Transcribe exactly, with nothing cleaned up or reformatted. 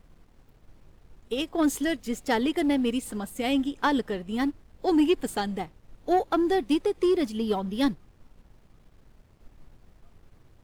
एह् कौंसलर जिस चाल्ली कन्नै मेरी समस्याएं गी हल करदियां न, ओह् मिगी पसंद ऐ। ओह् हमदर्दी ते धीरज लेई औंदियां न।